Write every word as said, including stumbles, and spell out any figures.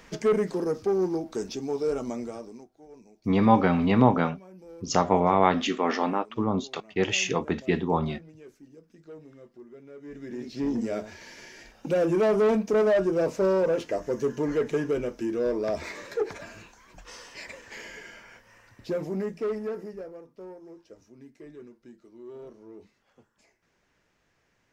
Nie mogę, nie mogę, zawołała dziwożona, tuląc do piersi obydwie dłonie.